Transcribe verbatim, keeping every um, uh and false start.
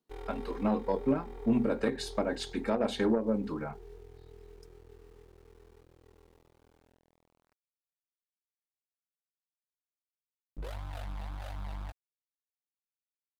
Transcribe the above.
En tornar al poble, un pretext per explicar la seua aventura.